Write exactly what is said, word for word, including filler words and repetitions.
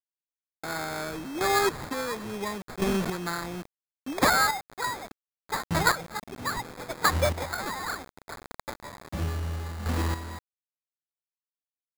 Uh, you're sure you won't change your mind?